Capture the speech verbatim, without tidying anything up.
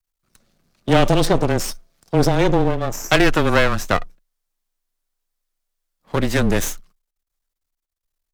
いや、楽しかったです。堀さん、ありがとうございます。ありがとうございました。堀潤です。